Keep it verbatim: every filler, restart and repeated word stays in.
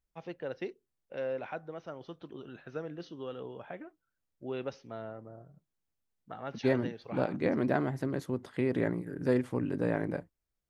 في الكاراتيه آه، لحد مثلا وصلت الحزام الاسود ولا حاجه، وبس ما ما ما عملتش حاجه تاني جامد، بصراحه لا يا احمد. جامد يا عم، حسام اسود خير يعني، زي الفل ده يعني ده.